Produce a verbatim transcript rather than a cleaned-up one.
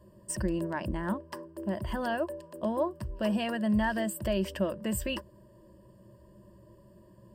screen right now. But hello, all. We're here with another Stage Talk this week.